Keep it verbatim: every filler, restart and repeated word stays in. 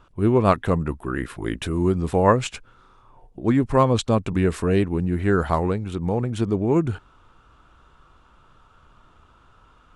We will not come to grief, we two, in the forest. Will you promise not to be afraid when you hear howlings and moanings in the wood?"